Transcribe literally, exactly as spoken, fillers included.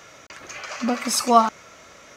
Bucket squat.